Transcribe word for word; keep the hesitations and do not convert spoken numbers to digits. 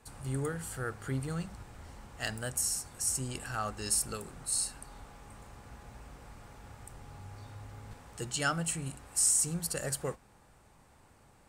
viewer for previewing, and let's see how this loads. The geometry seems to export